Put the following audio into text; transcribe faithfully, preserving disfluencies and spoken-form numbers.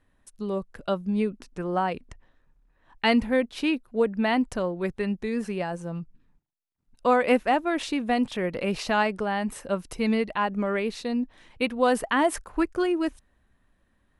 look of mute delight, and her cheek would mantle with enthusiasm. Or if ever she ventured a shy glance of timid admiration, it was as quickly with